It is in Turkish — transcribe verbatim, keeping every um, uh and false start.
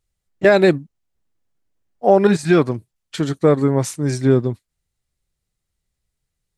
Yani onu izliyordum. Çocuklar Duymasını izliyordum.